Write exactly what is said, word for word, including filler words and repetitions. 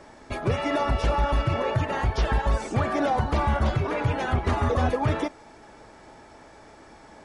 Wicked and charm, wicked and charm, wicked and man, wicked and man, wicked.